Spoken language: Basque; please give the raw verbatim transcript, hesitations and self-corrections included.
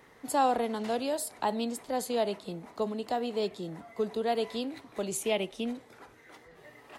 Ekintza horren ondorioz, administrazioarekin, komunikabideekin, kulturarekin, poliziarekin...